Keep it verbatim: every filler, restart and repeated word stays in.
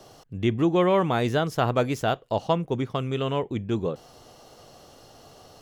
ডিব্ৰুগড়ৰ মাইজান চাহবাগিচাত অসম কবি সন্মিলনৰ উদ্যোগত